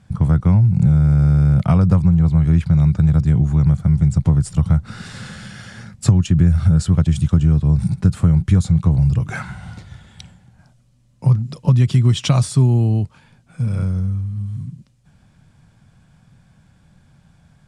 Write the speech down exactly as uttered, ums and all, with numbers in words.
kowego, ale dawno nie rozmawialiśmy na antenie radia U W M F M, więc opowiedz trochę, co u ciebie słychać, jeśli chodzi o to, tę twoją piosenkową drogę. Od, od jakiegoś czasu e,